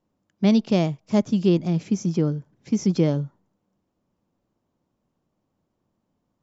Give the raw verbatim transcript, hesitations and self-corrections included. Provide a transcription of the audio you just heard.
Manicare, Cartigain and Physiogel Physiogel